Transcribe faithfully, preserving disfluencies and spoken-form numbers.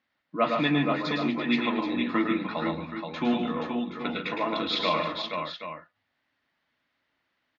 Ruffman writes a weekly home improvement column, Tool Girl, for the Toronto Star.